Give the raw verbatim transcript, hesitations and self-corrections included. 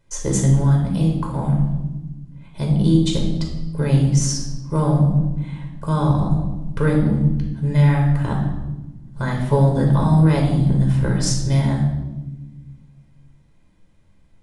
in one acorn, and Egypt, Greece, Rome, Gaul, Britain, America lie folded already in the first man.